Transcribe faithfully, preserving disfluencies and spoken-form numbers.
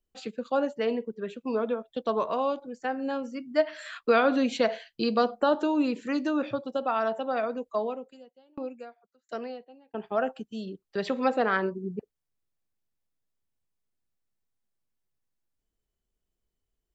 فيه خالص، لإن كنت باشوفهم يقعدوا يحطوا طبقات وسمنة وزبدة ويقعدوا يش يبططوا ويفردوا ويحطوا طبقة على طبقة، يقعدوا يكوروا كده تاني ويرجعوا يحطوه في صينية تانية. كان حوارات كتير كنت باشوفه مثلًا عند جدتي.